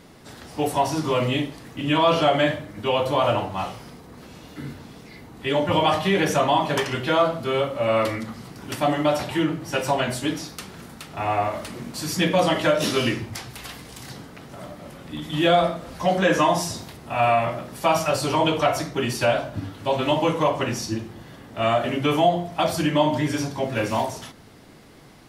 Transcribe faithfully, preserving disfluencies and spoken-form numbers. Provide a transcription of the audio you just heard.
Pour Francis Grenier, il n'y aura jamais de retour à la normale. Et on peut remarquer récemment qu'avec le cas de euh, le fameux matricule sept cent vingt-huit, euh, ceci n'est pas un cas isolé. Euh, il y a complaisance euh, face à ce genre de pratiques policières dans de nombreux corps policiers, euh, et nous devons absolument briser cette complaisance.